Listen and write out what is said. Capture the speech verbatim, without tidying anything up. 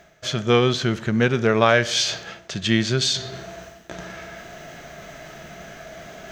of those who've committed their lives to Jesus.